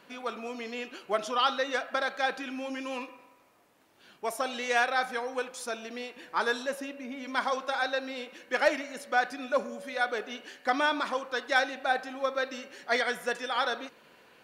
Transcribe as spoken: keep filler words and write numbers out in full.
والمؤمنين وانشر علي بركات المؤمنون وصل يا رافع ولتسلمي على الذي به محوت ألمي بغير إثبات له في أبدي كما محوت جالبات الوبد أي عزة العرب